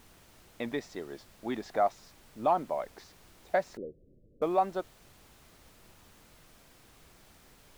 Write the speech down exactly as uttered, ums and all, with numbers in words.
In this series, we discuss Lime bikes, Tesla, the London...